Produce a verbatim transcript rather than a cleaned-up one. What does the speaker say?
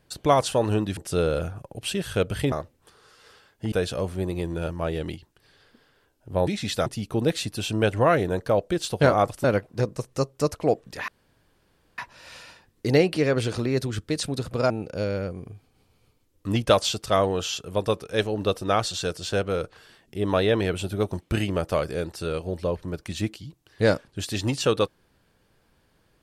de plaats van hun uh, op zich uh, begint hier deze overwinning in uh, Miami. Want die staat die connectie tussen Matt Ryan en Kyle Pitts toch ja, wel aardig. Ja, dat, dat, dat, dat klopt. Ja. In één keer hebben ze geleerd hoe ze Pitts moeten gebruiken. Uh... Niet dat ze trouwens, want dat even om dat ernaast te zetten. Ze hebben in Miami hebben ze natuurlijk ook een prima tight end uh, rondlopen met Gesicki. Ja. Dus het is niet zo dat